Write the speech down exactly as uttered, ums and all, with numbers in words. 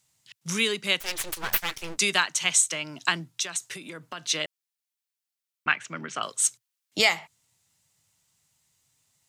really pay attention to that, frankly, and do that testing and just put your budget maximum results. Yeah.